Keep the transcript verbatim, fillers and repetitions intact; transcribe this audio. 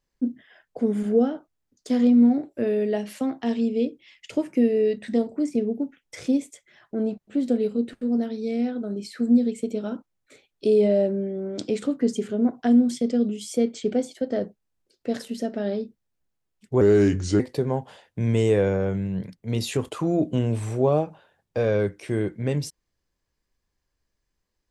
qu'on voit carrément euh, la fin arriver. Je trouve que tout d'un coup, c'est beaucoup plus triste. On est plus dans les retours en arrière, dans les souvenirs, et cetera. Et, euh, et je trouve que c'est vraiment annonciateur du sept. Je sais pas si toi, t'as perçu ça pareil. Ouais, exactement. Mais, euh, mais surtout, on voit euh, que même